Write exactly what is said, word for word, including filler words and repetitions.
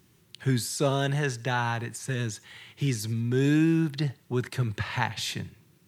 whose son has died, it says he's moved with compassion